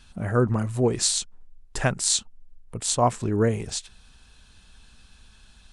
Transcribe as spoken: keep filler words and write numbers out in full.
I heard my voice, tense, but softly raised.